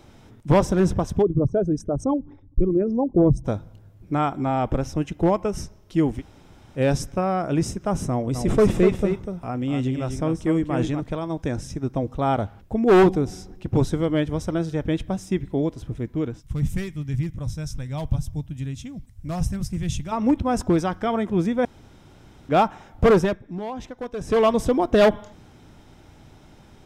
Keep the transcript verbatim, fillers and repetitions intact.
Vossa Excelência participou do processo de licitação? Pelo menos não consta na, na prestação de contas que eu vi esta licitação. Não, e se foi feita, foi feita a minha a indignação, minha indignação que eu imagino que, eu... que ela não tenha sido tão clara como outras, que possivelmente Vossa Excelência de repente participe com outras prefeituras. Foi feito o devido processo legal, participou tudo direitinho? Nós temos que investigar. Há muito mais coisa. A Câmara, inclusive, é... Por exemplo, morte que aconteceu lá no seu motel.